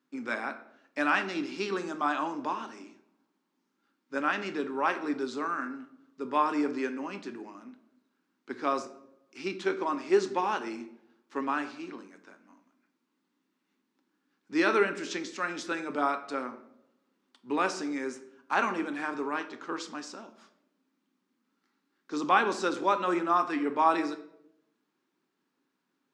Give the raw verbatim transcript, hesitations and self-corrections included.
that, and I need healing in my own body, then I need to rightly discern the body of the Anointed One, because he took on his body for my healing at that moment. The other interesting, strange thing about uh, blessing is I don't even have the right to curse myself. Because the Bible says, what know you not that your body is...